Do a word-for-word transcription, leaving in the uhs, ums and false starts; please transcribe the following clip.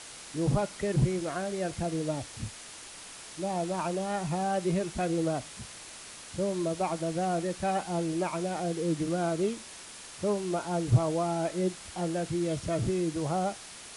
يفكر في معاني الكلمات، ما معنى هذه الكلمات، ثم بعد ذلك المعنى الإجمالي، ثم الفوائد التي يستفيدها